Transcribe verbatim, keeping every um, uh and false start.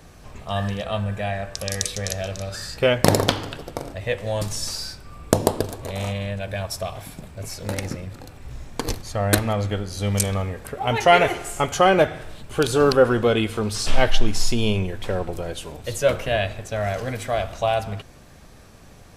on the on the guy up there, straight ahead of us. Okay. I hit once, and I bounced off. That's amazing. Sorry, I'm not as good at zooming in on your. Oh I'm trying goodness. to. I'm trying to preserve everybody from actually seeing your terrible dice rolls. It's okay. It's all right. We're gonna try a plasma.